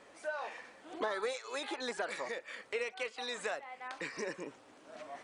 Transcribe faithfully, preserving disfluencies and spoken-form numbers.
So, we we can lizard for. In a catch lizard.